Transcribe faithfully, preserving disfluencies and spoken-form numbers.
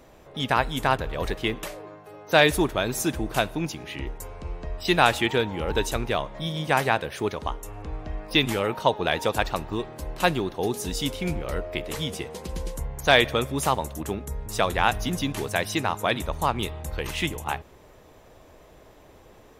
一搭一搭地聊着天。在坐船四处看风景时，谢娜学着女儿的腔调，咿咿呀呀地说着话。见女儿靠过来教她唱歌，她扭头仔细听女儿给的意见。在船夫撒网途中，小牙紧紧躲在谢娜怀里的画面很是有爱。